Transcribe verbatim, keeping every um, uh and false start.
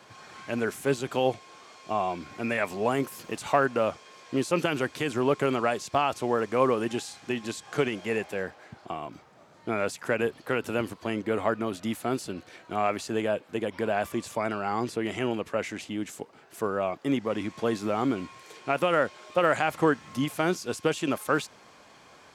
and they're physical, um, and they have length. It's hard to, I mean, sometimes our kids were looking in the right spots or where to go to. They just they just couldn't get it there. Um, you know, that's credit credit to them for playing good, hard-nosed defense. And you know, obviously they got they got good athletes flying around, so yeah, handling the pressure is huge for for uh, anybody who plays them. And I thought our thought our half-court defense, especially in the first